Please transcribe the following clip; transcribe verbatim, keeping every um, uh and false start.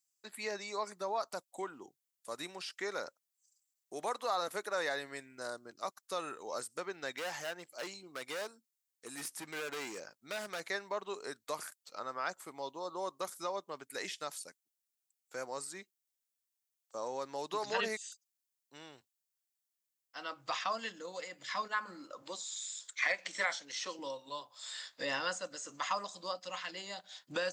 فيها دي واخده وقتك كله، فدي مشكله. وبرضو على فكره يعني من من اكتر واسباب النجاح يعني في اي مجال الاستمراريه مهما كان. برضو الضغط، انا معاك في الموضوع اللي هو الضغط دوت ما بتلاقيش نفسك، فاهم قصدي؟ فهو الموضوع مرهق. امم انا بحاول اللي هو ايه بحاول اعمل بص حاجات كتير عشان الشغل والله، يعني مثلا بس بحاول اخد وقت راحه ليا بس